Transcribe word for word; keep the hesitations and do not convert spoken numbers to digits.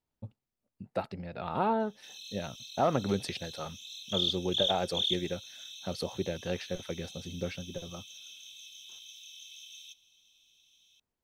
Und dachte mir, ah, ja, aber man gewöhnt sich schnell dran. Also sowohl da als auch hier wieder. Habe es auch wieder direkt schnell vergessen, dass ich in Deutschland wieder war.